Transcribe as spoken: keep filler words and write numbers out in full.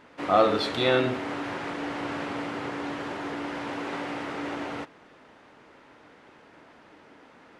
out of the skin.